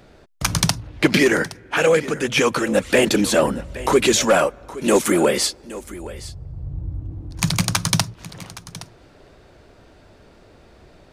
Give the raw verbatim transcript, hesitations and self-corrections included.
Computer, how do I put the Joker in the Phantom Zone? Quickest route, no freeways. No freeways.